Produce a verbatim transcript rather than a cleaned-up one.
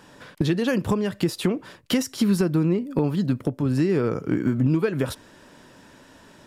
J'ai déjà une première question. Qu'est-ce qui vous a donné envie de proposer euh, une nouvelle version ?